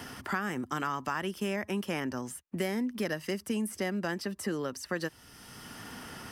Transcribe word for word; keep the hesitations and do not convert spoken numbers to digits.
Prime on all body care and candles. Then get a fifteen stem bunch of tulips for just